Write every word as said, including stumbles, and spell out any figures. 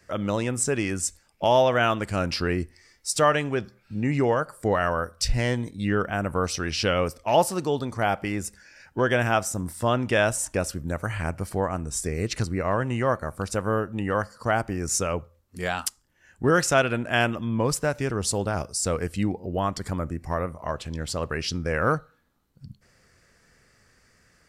a million cities all around the country, starting with New York for our ten-year anniversary shows. Also the Golden Crappies. We're going to have some fun guests, guests we've never had before on the stage, because we are in New York, our first ever New York Crappies. So yeah, we're excited, and, and most of that theater is sold out. So if you want to come and be part of our ten-year celebration there,